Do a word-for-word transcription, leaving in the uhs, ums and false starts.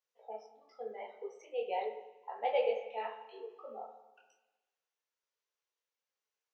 France d'outre-mer au Sénégal, à Madagascar et aux Comores.